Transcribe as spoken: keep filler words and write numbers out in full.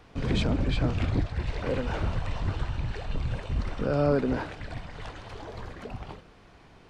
Fish on, fish on. വരുന്ന വരുന്ന